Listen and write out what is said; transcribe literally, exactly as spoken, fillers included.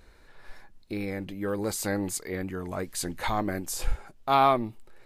and your listens and your likes and comments. Um,